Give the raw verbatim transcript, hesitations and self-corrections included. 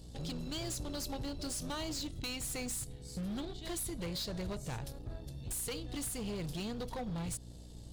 que mesmo nos momentos mais difíceis, nunca se deixa derrotar, sempre se reerguendo com mais